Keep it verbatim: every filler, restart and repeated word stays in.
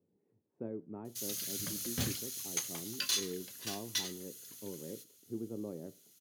So my first L G B T Q plus icon is Karl Heinrich Ulrich, who was a lawyer.